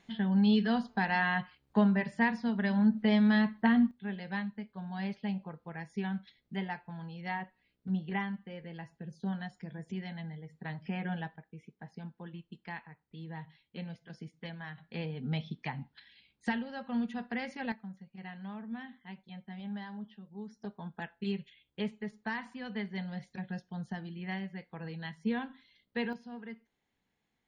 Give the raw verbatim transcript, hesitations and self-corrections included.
reunidos para conversar sobre un tema tan relevante como es la incorporación de la comunidad migrante, de las personas que residen en el extranjero, en la participación política activa en nuestro sistema eh, mexicano. Saludo con mucho aprecio a la consejera Norma, a quien también me da mucho gusto compartir este espacio desde nuestras responsabilidades de coordinación, pero sobre